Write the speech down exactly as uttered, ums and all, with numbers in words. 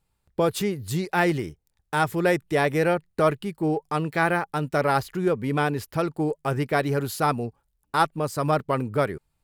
पछि जिआईले आफूलाई त्यागेर टर्कीको अन्कारा अन्तर्राष्ट्रिय विमानस्थलको अधिकारीहरूसामु आत्मसमर्पण गर्यो।